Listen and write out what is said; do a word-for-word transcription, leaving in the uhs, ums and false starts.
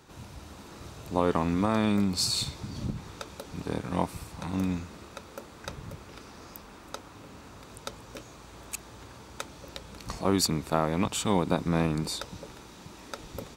Light on mains, they're off on. Closing failure, I'm not sure what that means.